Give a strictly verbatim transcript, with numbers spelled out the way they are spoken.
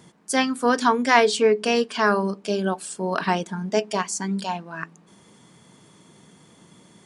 政府統計處機構記錄庫系統的革新計畫